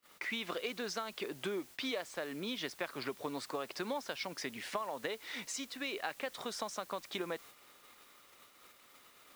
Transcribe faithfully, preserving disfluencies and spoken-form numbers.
cuivre et de zinc de Pyhäsalmi, j'espère que je le prononce correctement, sachant que c'est du finlandais, situé à quatre cent cinquante kilomètres